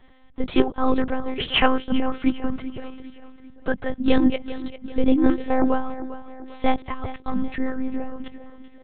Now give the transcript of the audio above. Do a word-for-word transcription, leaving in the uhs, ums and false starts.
The two older brothers chose the more frequent ways, but the youngest, bidding them farewell, set out on the dreary road.